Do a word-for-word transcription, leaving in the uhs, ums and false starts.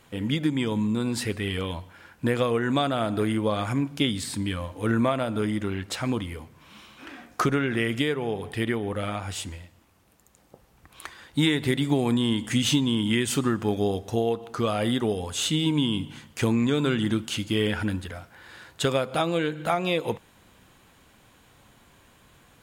믿음이 없는 세대여, 내가 얼마나 너희와 함께 있으며 얼마나 너희를 참으리요. 그를 내게로 데려오라 하시매, 이에 데리고 오니 귀신이 예수를 보고 곧 그 아이로 심히 경련을 일으키게 하는지라. 저가 땅을 땅에 엎